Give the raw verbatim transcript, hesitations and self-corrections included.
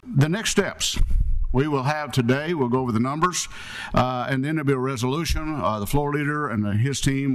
The next steps we will have today, we'll go over the numbers, uh, and then there'll be a resolution. Uh, the floor leader and his team